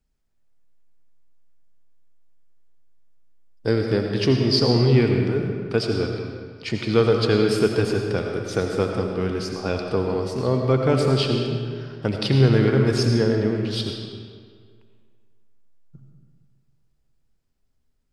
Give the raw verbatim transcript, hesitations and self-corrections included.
Evet, yani birçok insan onun yerinde pes eder. Çünkü zaten çevresi de pes et derdi. Sen zaten böylesin, hayatta olamazsın. Ama bir bakarsan şimdi hani kimlerine göre Messi dünyanın en iyi oyuncusu.